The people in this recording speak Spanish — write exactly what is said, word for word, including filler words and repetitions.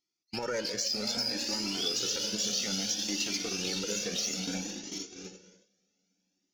Morrell estuvo sujeto a numerosas acusaciones hechas por miembros del Sindh.